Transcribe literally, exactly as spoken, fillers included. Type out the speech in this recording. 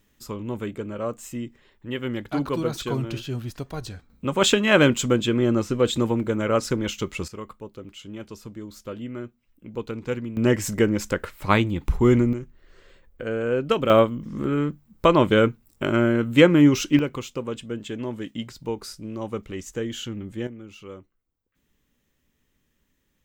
nowej generacji. Nie wiem, jak długo będziemy... A która skończy się w listopadzie. No właśnie nie wiem, czy będziemy je nazywać nową generacją jeszcze przez rok potem, czy nie, to sobie ustalimy, bo ten termin next gen jest tak fajnie płynny. E, dobra, e, panowie, e, wiemy już, ile kosztować będzie nowy Xbox, nowe PlayStation, wiemy, że